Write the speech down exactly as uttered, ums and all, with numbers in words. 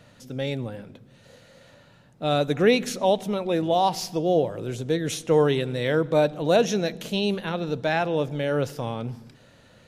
the mainland. Uh, the Greeks ultimately lost the war. There's a bigger story in there, but a legend that came out of the Battle of Marathon